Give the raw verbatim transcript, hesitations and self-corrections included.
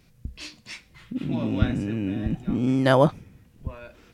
What was it, man? Noah.